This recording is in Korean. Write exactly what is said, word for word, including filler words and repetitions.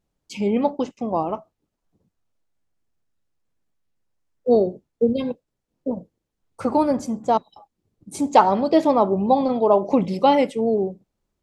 제일 먹고 싶은 거 알아? 어, 왜냐면, 어, 그거는 진짜, 진짜 아무 데서나 못 먹는 거라고 그걸 누가 해줘.